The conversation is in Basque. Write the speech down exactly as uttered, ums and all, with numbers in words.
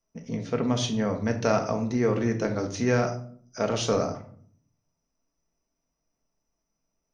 informazio meta handi horrietan galtzea erraza da.